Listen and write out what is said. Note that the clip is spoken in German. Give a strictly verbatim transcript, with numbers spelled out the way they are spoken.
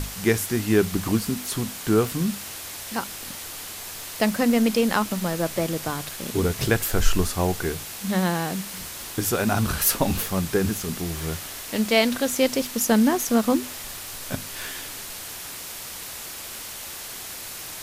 Gäste hier begrüßen zu dürfen. Ja. Dann können wir mit denen auch nochmal über Bällebad reden. Oder Klettverschluss Hauke. Ja. Ist so ein anderer Song von Dennis und Uwe. Und der interessiert dich besonders? Warum?